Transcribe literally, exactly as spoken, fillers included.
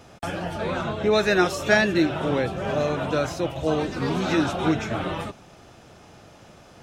He was an outstanding poet of the so-called Regency poetry.